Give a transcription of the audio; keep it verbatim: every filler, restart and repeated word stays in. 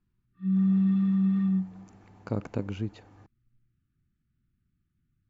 как так жить